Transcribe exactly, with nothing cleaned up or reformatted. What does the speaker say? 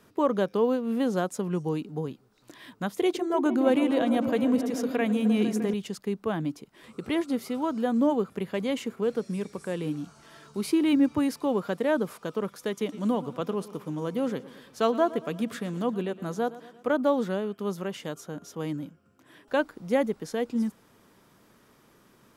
пор готовы ввязаться в любой бой. На встрече много говорили о необходимости сохранения исторической памяти, и прежде всего для новых, приходящих в этот мир поколений. Усилиями поисковых отрядов, в которых, кстати, много подростков и молодежи, солдаты, погибшие много лет назад, продолжают возвращаться с войны. Как дядя писательницы